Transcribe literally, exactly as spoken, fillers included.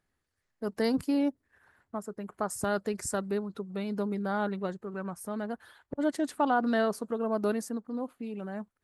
Eu tenho que, nossa, eu tenho que passar, eu tenho que saber muito bem, dominar a linguagem de programação, né? Eu já tinha te falado, né? Eu sou programador e ensino para o meu filho, né?